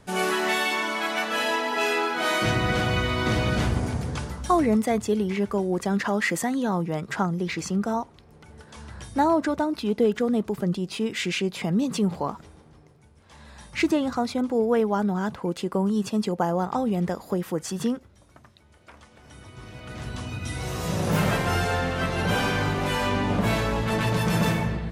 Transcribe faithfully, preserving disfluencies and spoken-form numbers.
澳人在节礼日购物将超十三亿澳元，创历史新高。南澳洲当局对州内部分地区实施全面禁火。世界银行宣布为瓦努阿图提供一千九百万澳元的恢复基金。